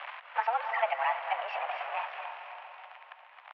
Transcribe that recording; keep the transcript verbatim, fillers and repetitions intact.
まあ、そのまま食べてもらってもいいしですね。